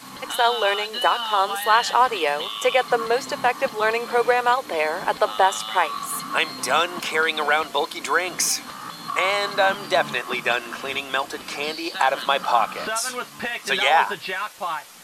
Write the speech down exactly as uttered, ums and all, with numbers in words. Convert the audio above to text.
excellearning.com slash audio to get the most effective learning program out there at the best price. I'm done carrying around bulky drinks. And I'm definitely done cleaning melted candy out of my pockets. Seven was picked, and so, yeah. That was the jackpot.